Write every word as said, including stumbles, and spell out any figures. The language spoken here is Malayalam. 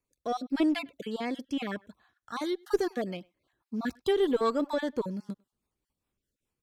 ഓഗ്മെന്റഡ് റിയാലിറ്റി ആപ്പ് അത്ഭുതം തന്നെ. മറ്റൊരു ലോകം പോലെ തോന്നുന്നു.